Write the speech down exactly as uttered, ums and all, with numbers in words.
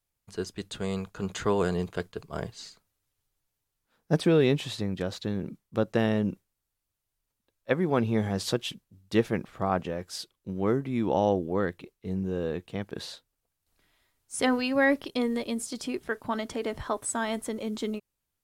between control and infected mice. That's really interesting, Justin. But then everyone here has such different projects. Where do you all work in the campus? So we work in the Institute for Quantitative Health Science and Engineering.